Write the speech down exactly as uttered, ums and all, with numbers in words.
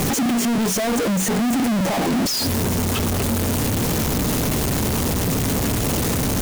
will result in significant problems.